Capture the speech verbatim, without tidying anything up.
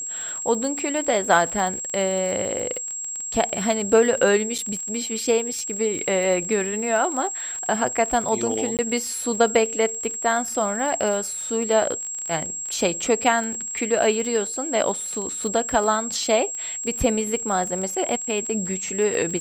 Odun külü de zaten e, ke- hani böyle ölmüş bitmiş bir şeymiş gibi e, görünüyor ama e, hakikaten odun Yo. külünü bir suda beklettikten sonra e, suyla yani şey çöken külü ayırıyorsun ve o su, suda kalan şey bir temizlik malzemesi epey de güçlü bir